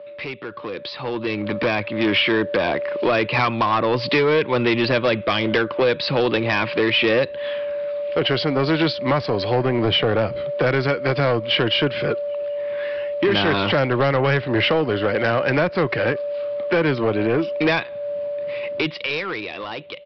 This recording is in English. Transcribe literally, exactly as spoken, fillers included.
paper clips holding the back of your shirt back, like how models do it when they just have like binder clips holding half their shit. Oh, Tristan, those are just muscles holding the shirt up. That is, a, that's how shirts should fit. Your nah. shirt's trying to run away from your shoulders right now, and that's okay. That is what it is. Nah, it's airy. I like it.